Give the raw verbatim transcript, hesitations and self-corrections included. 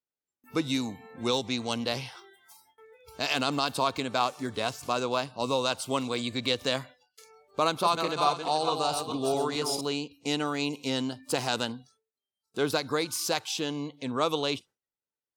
but you will be one day. And I'm not talking about your death, by the way, although that's one way you could get there. But I'm talking about all of us gloriously entering into heaven. There's that great section in Revelation